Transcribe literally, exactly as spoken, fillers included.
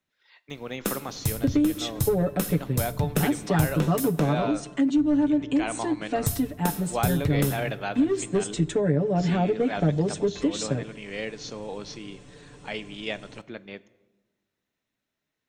ninguna información, así que no, que nos pueda confirmar o nos pueda indicar más o menos cuál lo que es la verdad al final, si realmente estamos solos en el universo o si hay vida en otros planetas.